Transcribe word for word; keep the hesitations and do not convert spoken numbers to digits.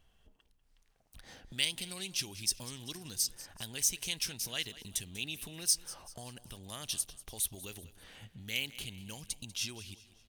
Man cannot enjoy his own littleness unless he can translate it into meaningfulness on the largest possible level. Man cannot enjoy his